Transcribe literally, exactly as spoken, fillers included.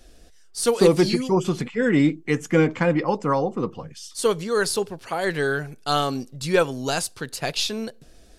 So, so if, if it's you, your Social Security, it's going to kind of be out there all over the place. So if you're a sole proprietor, um, do you have less protection